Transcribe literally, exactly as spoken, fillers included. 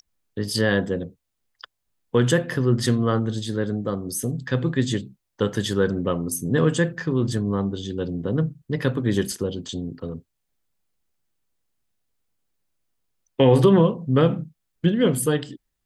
Rica ederim. Ocak kıvılcımlandırıcılarından mısın? Kapı gıcırdatıcılarından mısın? Ne ocak kıvılcımlandırıcılarındanım, ne kapı gıcırtılarıcındanım. Oldu mu? Ben bilmiyorum sanki